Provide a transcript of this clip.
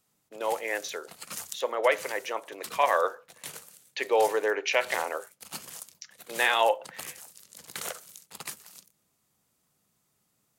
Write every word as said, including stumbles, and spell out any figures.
No answer. So my wife and I jumped in the car to go over there to check on her. Now,